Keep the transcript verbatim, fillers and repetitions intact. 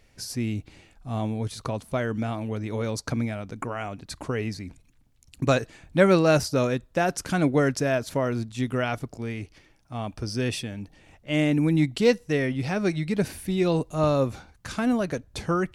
see, um, which is called Fire Mountain, where the oil is coming out of the ground. It's crazy. But nevertheless, though, it that's kind of where it's at as far as geographically uh, positioned. And when you get there, you have a you get a feel of kind of like a Turkey,